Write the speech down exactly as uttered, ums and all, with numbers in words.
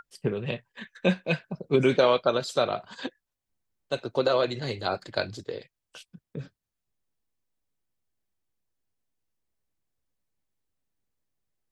けどね。売る側からしたら、なんかこだわりないなって感じで。